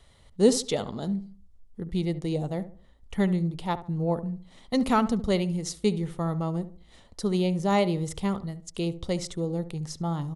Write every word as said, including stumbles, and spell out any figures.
"This gentleman," repeated the other, turning to Captain Wharton, and contemplating his figure for a moment, till the anxiety of his countenance gave place to a lurking smile.